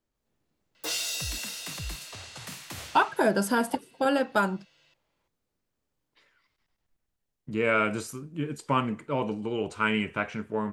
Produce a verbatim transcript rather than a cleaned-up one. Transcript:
Okay, das heißt die volle Band. Yeah, just it's fun. All the little tiny infection forms